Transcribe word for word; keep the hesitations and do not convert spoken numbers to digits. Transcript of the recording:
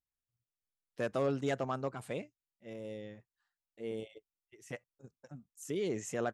Esté todo el día tomando café. eh, eh, si- sí, si a la